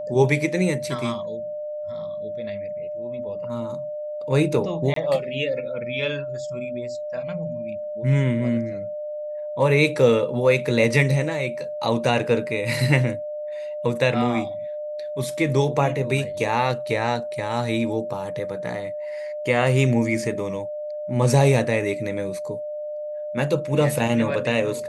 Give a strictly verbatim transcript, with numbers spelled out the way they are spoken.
वो भी कितनी अच्छी हाँ थी। हाँ ओ, हाँ ओपेनहाइमर भी आई थी, वो भी बहुत अच्छी थी। हाँ वही तो वो तो वो। खैर और रियल रियल स्टोरी बेस्ड था ना वो मूवी, वो तो हम्म बहुत अच्छा हम्म। था। और एक अ, वो एक लेजेंड है ना, एक अवतार करके अवतार मूवी, हाँ उसके दो वो भी पार्ट है तो भाई, भाई। क्या क्या क्या ही वो पार्ट है पता है, क्या ही मूवीज है दोनों। मजा ही आता है देखने में उसको। मैं तो पूरा यार फैन कितने हूँ बार पता है देखो। उसका।